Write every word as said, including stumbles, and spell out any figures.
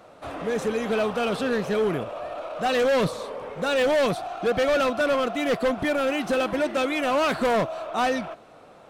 Messi le dijo a Lautaro, yo ya hice uno. Dale vos, dale vos. Le pegó Lautaro Martínez con pierna derecha, la pelota viene abajo. Al